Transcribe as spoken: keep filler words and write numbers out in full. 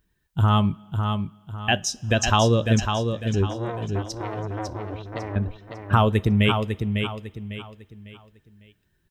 Um, um, that's that's how the that's how the that's how the and how they can make how they can make how they can make how they can make how they can make